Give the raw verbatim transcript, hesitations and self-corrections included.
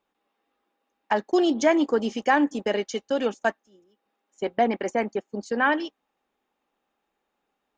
Alcuni geni codificanti per recettori olfattivi, sebbene presenti e funzionali,